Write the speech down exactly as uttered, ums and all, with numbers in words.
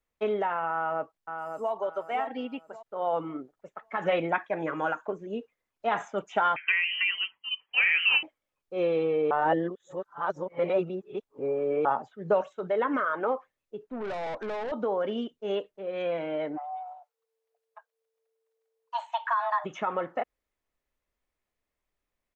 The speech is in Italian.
nel uh, luogo dove arrivi, questo, um, questa casella, chiamiamola così, è associata eh, all'uso eh, sul dorso della mano, e tu lo, lo odori e eh, diciamo il